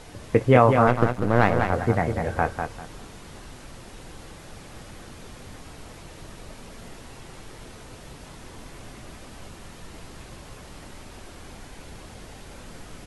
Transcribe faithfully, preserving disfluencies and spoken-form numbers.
ไปเที่ยวครั้งสุดเมื่อไหร่ครับที่ไหนนะครับ